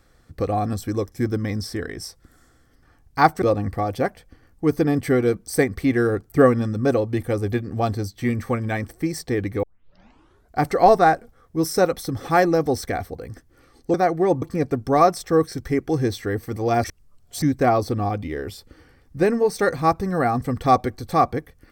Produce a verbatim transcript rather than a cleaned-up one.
put on as we look through the main series. After the building project, with an intro to Saint Peter thrown in the middle because they didn't want his June twenty-ninth feast day to go. After all that, we'll set up some high-level scaffolding. Look at that world looking at the broad strokes of papal history for the last two thousand odd years. Then we'll start hopping around from topic to topic,